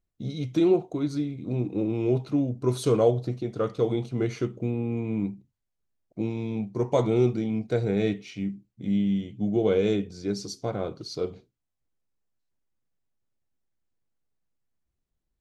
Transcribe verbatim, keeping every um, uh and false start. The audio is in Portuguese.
E, e tem uma coisa, e um, um outro profissional que tem que entrar, que é alguém que mexa com, com propaganda em internet e Google Ads e essas paradas, sabe?